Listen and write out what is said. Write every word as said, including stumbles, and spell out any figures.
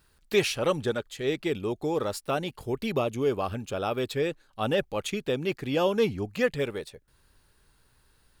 તે શરમજનક છે કે લોકો રસ્તાની ખોટી બાજુએ વાહન ચલાવે છે અને પછી તેમની ક્રિયાઓને યોગ્ય ઠેરવે છે.